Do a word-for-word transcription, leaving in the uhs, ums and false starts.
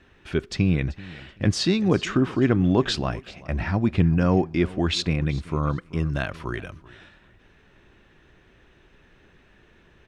fifteen, and seeing what true freedom looks like and how we can know if we're standing firm in that freedom.